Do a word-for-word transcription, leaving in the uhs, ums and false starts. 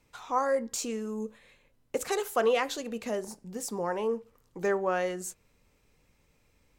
hard to, it's kind of funny actually, because this morning there was